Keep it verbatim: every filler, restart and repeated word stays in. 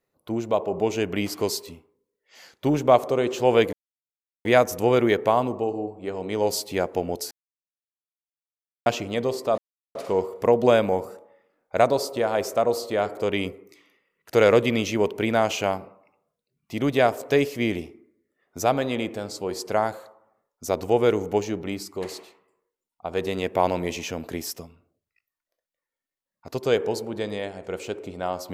Túžba po Božej blízkosti. Túžba, v ktorej človek viac dôveruje Pánu Bohu, jeho milosti a pomoci. V našich nedostatkoch, problémoch, radostiach aj starostiach, ktorý, ktoré rodinný život prináša, tí ľudia v tej chvíli zamenili ten svoj strach za dôveru v Božiu blízkosť a vedenie Pánom Ježišom Kristom. A toto je povzbudenie aj pre všetkých nás,